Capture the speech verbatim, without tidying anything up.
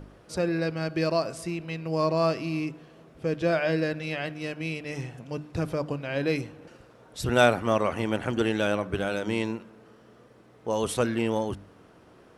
سلم برأسي من ورائي فجعلني عن يمينه متفق عليه. بسم الله الرحمن الرحيم. الحمد لله رب العالمين، وأصلي وأسلم